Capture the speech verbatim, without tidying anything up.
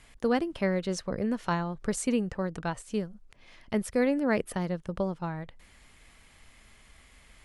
The wedding carriages were in the file, proceeding toward the Bastille, and skirting the right side of the boulevard.